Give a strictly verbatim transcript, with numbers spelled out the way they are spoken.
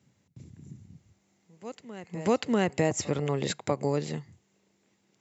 вот мы опять вернулись к погоде